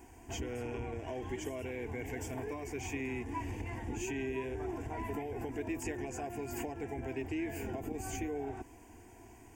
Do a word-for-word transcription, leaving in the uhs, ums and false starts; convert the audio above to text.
Au picioare perfect sănătoasă și, și competiția, clasa a fost foarte competitiv, a fost și o